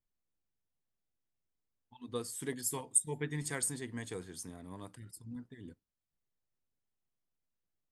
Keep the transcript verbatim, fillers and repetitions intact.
Onu da sürekli so- sohbetin içerisine çekmeye çalışırsın yani. Ona ters olmak değil ya.